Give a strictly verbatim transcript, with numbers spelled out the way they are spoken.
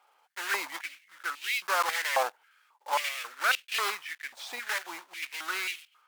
believe. You can, you can read that on our, on our webpage. You can see what we, we believe.